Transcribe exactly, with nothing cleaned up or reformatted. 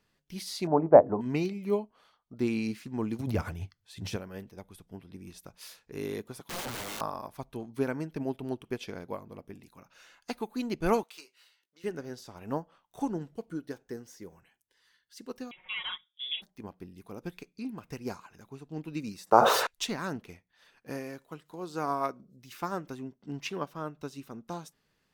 altissimo livello, meglio dei film hollywoodiani, sinceramente, da questo punto di vista. E questa cosa mi ha fatto veramente molto molto piacere guardando la pellicola. Ecco quindi però che mi viene da pensare, no? Con un po' più di attenzione si poteva fare un'ottima pellicola, perché il materiale da questo punto di vista c'è anche eh, qualcosa di fantasy, un, un cinema fantasy fantastico.